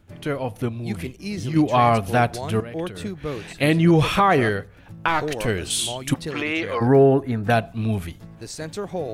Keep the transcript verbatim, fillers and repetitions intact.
of the movie. You can easily you are that director, or two boats and you hire actors to play a role in that movie. The center hole